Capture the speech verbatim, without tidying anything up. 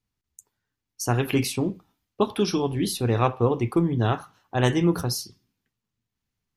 Sa réflexion porte aujourd'hui sur les rapports des communards à la démocratie.